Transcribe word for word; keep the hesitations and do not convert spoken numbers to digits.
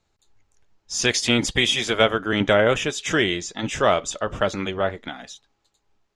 Sixteen species of evergreen dioecious trees and shrubs are presently recognized.